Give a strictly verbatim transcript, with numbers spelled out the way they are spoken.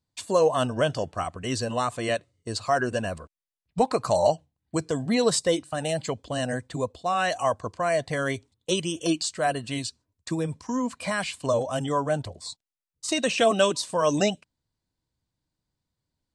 Flow on rental properties in Lafayette is harder than ever. Book a call with the Real Estate Financial Planner to apply our proprietary eighty-eight strategies to improve cash flow on your rentals. See the show notes for a link